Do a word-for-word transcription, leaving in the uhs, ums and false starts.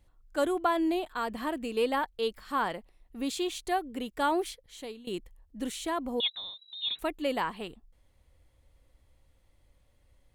करूबांने आधार दिलेला एक हार विशिष्ट ग्रीकांश शैलीत दृश्याभोवती गुरफटलेला आहे.